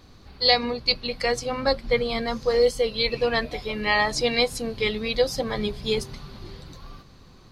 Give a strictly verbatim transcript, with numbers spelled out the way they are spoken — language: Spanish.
La multiplicación bacteriana puede seguir durante generaciones sin que el virus se manifieste.